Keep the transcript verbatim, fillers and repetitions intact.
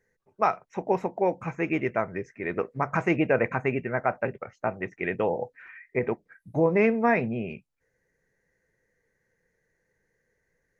まあ、そこそこ稼げてたんですけれど、まあ、稼げたで稼げてなかったりとかしたんですけれど、えっと、ごねんまえに